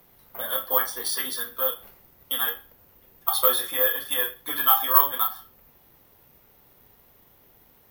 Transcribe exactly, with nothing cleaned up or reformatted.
at points this season, but you know, I suppose if you're if you're good enough, you're old enough.